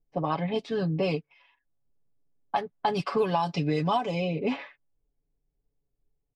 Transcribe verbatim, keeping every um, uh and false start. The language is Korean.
그래서 말을 해주는데, 아니, 아니, 그걸 나한테 왜 말해?